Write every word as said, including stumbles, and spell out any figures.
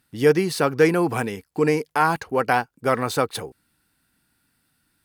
यदि सक्दैनौ भने कुनै आठवटा गर्न सक्छौ।